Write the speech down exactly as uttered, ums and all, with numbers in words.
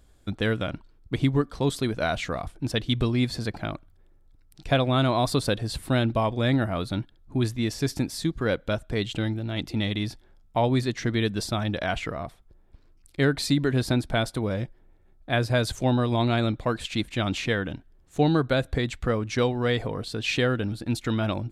there then, but he worked closely with Asheroff and said he believes his account. Catalano also said his friend Bob Langerhausen, who was the assistant super at Bethpage during the nineteen eighties, always attributed the sign to Asheroff. Eric Siebert has since passed away, as has former Long Island Parks chief John Sheridan. Former Bethpage pro Joe Rahor says Sheridan was instrumental